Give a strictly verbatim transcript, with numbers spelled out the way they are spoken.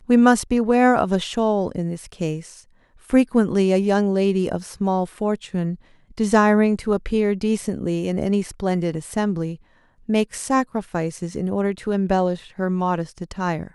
We must beware of a shoal in this case, frequently a young lady of small fortune, desiring to appear decently in any splendid assembly, makes sacrifices in order to embellish her modest attire.